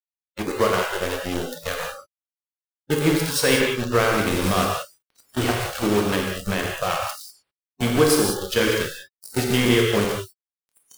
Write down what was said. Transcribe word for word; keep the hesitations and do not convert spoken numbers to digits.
He would run out of energy altogether. If he was to save from drowning in the mud, he had to coordinate his men fast. He whistled to Joseph, his newly appointed